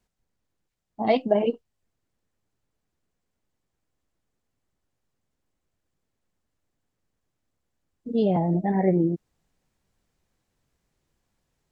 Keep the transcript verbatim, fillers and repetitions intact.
Baik, baik. Iya, ini kan hari Minggu.